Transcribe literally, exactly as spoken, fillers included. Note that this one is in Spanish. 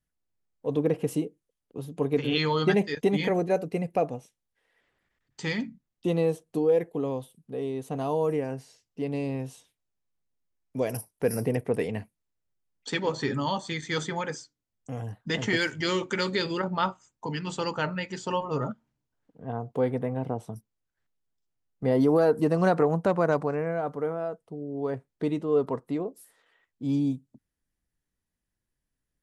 ¿O tú crees que sí? O sea, porque Sí, ten- tienes, obviamente tienes sí. carbohidratos, tienes papas, Sí. tienes tubérculos, eh, zanahorias, tienes... Bueno, pero no tienes proteína. Sí, pues sí, no, sí, sí o sí mueres. Ah, De hecho, yo, entonces, yo creo que duras más comiendo solo carne que solo verdura. ah, puede que tengas razón. Mira, yo, voy a- yo tengo una pregunta para poner a prueba tu espíritu deportivo. ¿Y